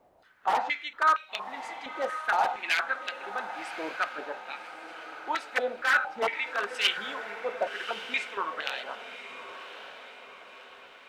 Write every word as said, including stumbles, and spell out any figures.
आशिकी का पब्लिसिटी के साथ मिलाकर तकरीबन बीस करोड़ का बजट था। उस फिल्म का थिएट्रिकल से ही उनको तकरीबन तीस करोड़ रुपए आएगा।